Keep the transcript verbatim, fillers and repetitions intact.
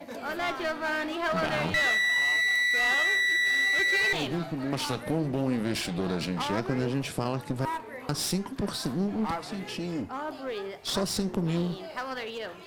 Hola, Giovanni. How old are you? twelve? What's your name? Mostra quão bom investidor a gente é quando a gente fala que vai a cinco por cento, um por cento. Só cinco mil. How old are you?